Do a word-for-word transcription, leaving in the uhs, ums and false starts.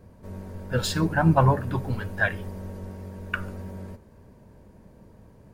Pel seu gran valor documentari.